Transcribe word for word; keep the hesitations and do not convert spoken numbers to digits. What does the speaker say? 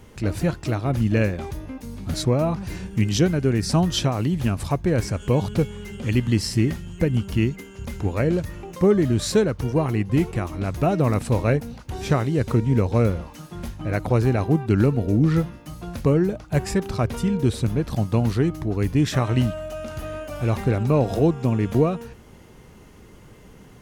l'affaire Clara Miller. Un soir, une jeune adolescente, Charlie, vient frapper à sa porte. Elle est blessée, paniquée. Pour elle, Paul est le seul à pouvoir l'aider car là-bas, dans la forêt, Charlie a connu l'horreur. Elle a croisé la route de l'homme rouge. Paul acceptera-t-il de se mettre en danger pour aider Charlie ? Alors que la mort rôde dans les bois,